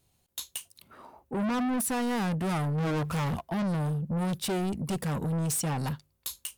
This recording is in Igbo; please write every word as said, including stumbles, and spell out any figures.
Umaru Musa Yar'Adua nwụrụ ka ọ nọ n'oche dịka onyeisiala.